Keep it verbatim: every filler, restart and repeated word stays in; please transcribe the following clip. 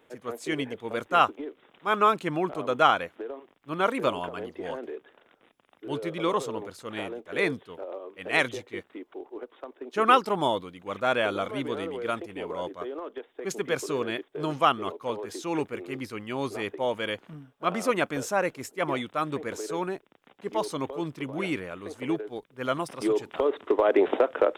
situazioni di povertà, ma hanno anche molto da dare. Non arrivano a mani vuote. Molti di loro sono persone di talento, energiche. C'è un altro modo di guardare all'arrivo dei migranti in Europa. Queste persone non vanno accolte solo perché bisognose e povere, ma bisogna pensare che stiamo aiutando persone che possono contribuire allo sviluppo della nostra società.